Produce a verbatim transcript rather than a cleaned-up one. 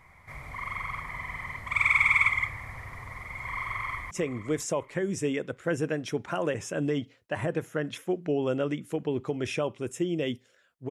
With Sarkozy at the presidential palace and the, the head of French football, an elite footballer called Michel Platini,